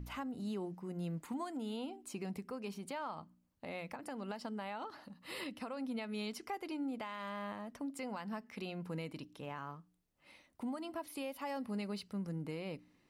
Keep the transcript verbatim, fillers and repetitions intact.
삼이오구 님 부모님 지금 듣고 계시죠? 네, 깜짝 놀라셨나요? 결혼기념일 축하드립니다. 통증 완화 크림 보내드릴게요. 굿모닝 팝스에 사연 보내고 싶은 분들